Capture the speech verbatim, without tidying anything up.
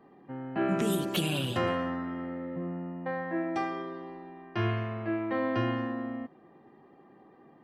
Begin.